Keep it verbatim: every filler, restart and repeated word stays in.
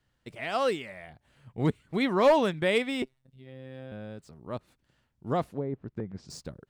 Like, hell yeah. We we rolling, baby. Yeah, it's a rough, rough way for things to start.